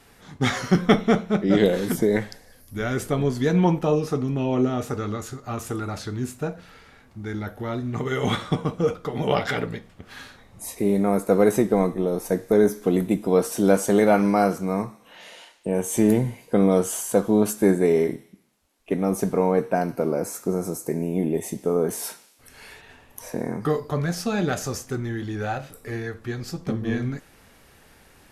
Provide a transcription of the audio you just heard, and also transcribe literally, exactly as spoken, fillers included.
Yeah, sí. Ya estamos bien montados en una ola aceleracionista de la cual no veo cómo bajarme. Sí, no, hasta parece como que los actores políticos la aceleran más, ¿no? Y así, con los ajustes de que no se promueve tanto las cosas sostenibles y todo eso. Sí. Con, con eso de la sostenibilidad, eh, pienso también... Uh-huh.